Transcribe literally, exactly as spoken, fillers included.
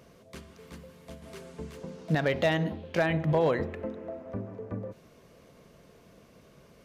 Number ten. Trent Bolt.